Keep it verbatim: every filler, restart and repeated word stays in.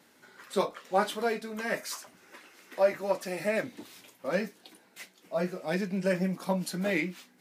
So watch what I do next. I go to him, right? I, I didn't let him come to me.